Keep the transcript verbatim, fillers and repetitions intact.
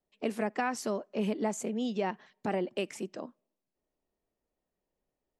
El fracaso es la semilla para el éxito.